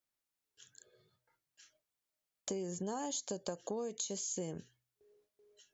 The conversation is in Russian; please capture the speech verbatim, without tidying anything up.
ты знаешь что такое часы